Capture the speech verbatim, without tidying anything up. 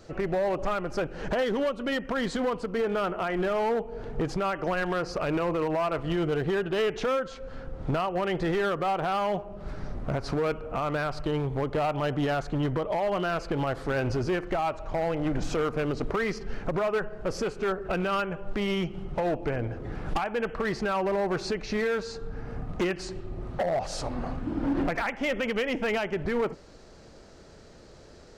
People all the time and said, hey, who wants to be a priest? Who wants to be a nun? I know it's not glamorous. I know that a lot of you that are here today at church not wanting to hear about how. That's what I'm asking, what God might be asking you. But all I'm asking, my friends, is if God's calling you to serve Him as a priest, a brother, a sister, a nun, be open. I've been a priest now a little over six years. It's awesome. Like, I can't think of anything I could do with